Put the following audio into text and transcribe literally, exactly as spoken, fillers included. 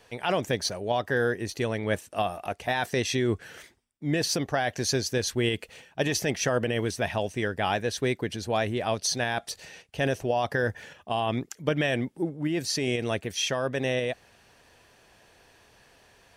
I don't think so. Walker is dealing with uh, a calf issue. Missed some practices this week. I just think Charbonnet was the healthier guy this week, which is why he outsnapped Kenneth Walker. Um, but man, we have seen, like, if Charbonnet